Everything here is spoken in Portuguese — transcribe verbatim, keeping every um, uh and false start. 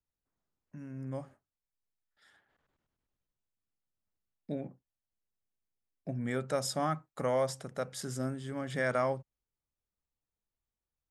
Hum, no- O, o meu tá só uma crosta, tá precisando de uma geral.